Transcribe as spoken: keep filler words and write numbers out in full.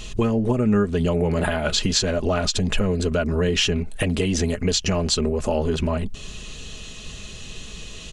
"Well, what a nerve the young woman has," he said at last in tones of admiration, and gazing at Miss Johnson with all his might.